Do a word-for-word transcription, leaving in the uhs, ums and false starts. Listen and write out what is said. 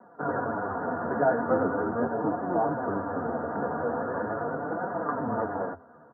The guy in front of him,